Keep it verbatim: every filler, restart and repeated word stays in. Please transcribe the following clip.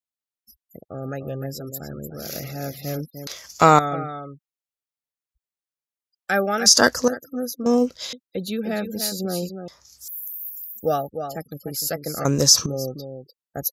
Oh my goodness, I'm finally glad I have him. Um, I want to start collecting this mold. I do have, this is my, well, well technically second on this mold. That's